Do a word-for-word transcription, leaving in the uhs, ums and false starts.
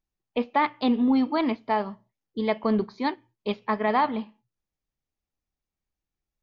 Está en muy buen estado y la conducción es agradable.